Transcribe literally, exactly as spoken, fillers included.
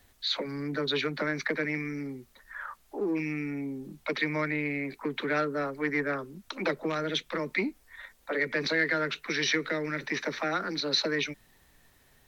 som dels ajuntaments que tenim un patrimoni cultural, de, vull dir, de, de quadres propi, perquè pensa que cada exposició que un artista fa ens cedeix un